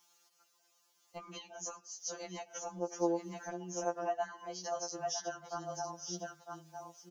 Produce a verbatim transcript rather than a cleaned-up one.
Im Gegensatz zu den Hexamotoren können Wirbel in einem nicht ausgelöschten Band laufen.